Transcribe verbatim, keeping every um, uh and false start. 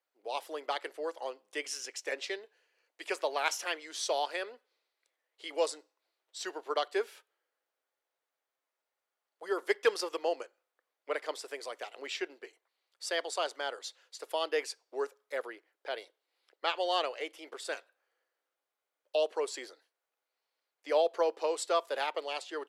waffling back and forth on Diggs' extension because the last time you saw him, he wasn't super productive. We are victims of the moment when it comes to things like that, and we shouldn't be. Sample size matters. Stefon Diggs worth every penny. Matt Milano, eighteen percent. All-pro season. The all-pro post stuff that happened last year with